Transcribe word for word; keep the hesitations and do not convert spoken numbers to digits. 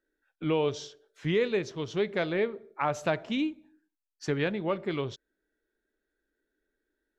Los fieles, Josué y Caleb, hasta aquí se veían igual que los